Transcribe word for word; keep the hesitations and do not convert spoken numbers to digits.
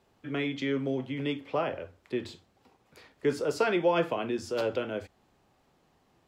made you a more unique player? Did because uh, certainly what I find is uh, I don't know if